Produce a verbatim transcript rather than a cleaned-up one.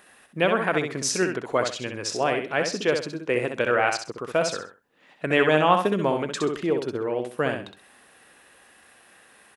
Never having considered the question in this light, I suggested that they had better ask the professor, and they ran off in a moment to appeal to their old friend.